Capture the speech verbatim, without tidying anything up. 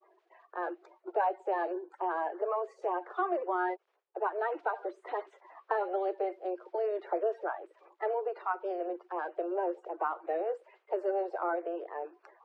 Um, but um, uh, the most uh, common one, about ninety-five percent of the lipids include triglycerides. And we'll be talking uh, the most about those because those are the um,